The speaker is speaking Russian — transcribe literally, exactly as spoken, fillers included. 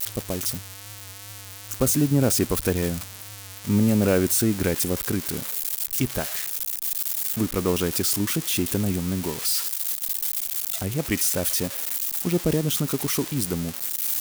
по пальцам. В последний раз я повторяю. Мне нравится играть в открытую. Итак, вы продолжаете слушать чей-то наемный голос. А я, представьте, уже порядочно как ушел из дому.